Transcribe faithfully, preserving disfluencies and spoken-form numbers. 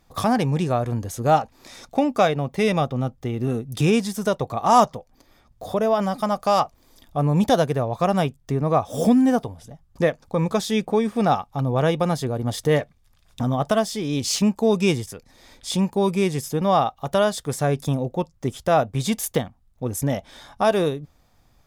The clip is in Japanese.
かなり無理があるんですが、今回のテーマとなっている芸術だとかアート、これはなかなかあの見ただけではわからないっていうのが本音だと思うんですね。でこれ昔こういうふうなあの笑い話がありまして、あの新しい新興芸術新興芸術というのは新しく最近起こってきた美術展をですね、ある